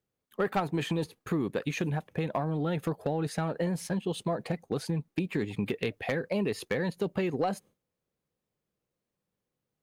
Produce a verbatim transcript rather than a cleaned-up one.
Raycon's mission is to prove that you shouldn't have to pay an arm and leg for quality sound and essential smart tech listening features. You can get a pair and a spare and still pay less